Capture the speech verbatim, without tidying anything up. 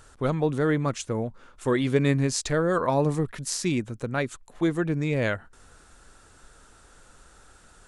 trembled very much though, for even in his terror Oliver could see that the knife quivered in the air.